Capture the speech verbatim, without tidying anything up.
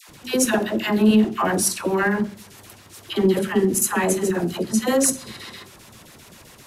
these up at any art store in different sizes and thicknesses.